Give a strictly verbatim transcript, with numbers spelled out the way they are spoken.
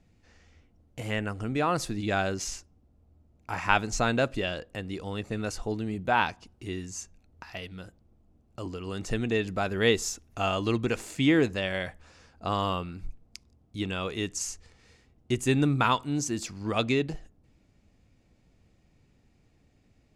And I'm going to be honest with you guys, I haven't signed up yet. And the only thing that's holding me back is I'm a little intimidated by the race, uh, a little bit of fear there. Um, you know, it's, it's in the mountains. It's rugged.